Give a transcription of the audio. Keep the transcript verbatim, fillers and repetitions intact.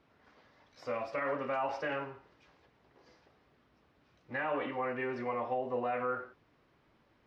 So I'll start with the valve stem. Now what you want to do is you want to hold the lever